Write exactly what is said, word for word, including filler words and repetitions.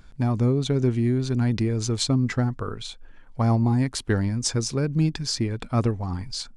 Now those are the views and ideas of some trappers, while my experience has led me to see it otherwise.